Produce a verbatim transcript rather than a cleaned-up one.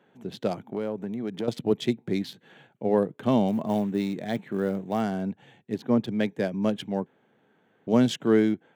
the stock? Well, the new adjustable cheek piece or comb on the Acura line is going to make that much more. One screw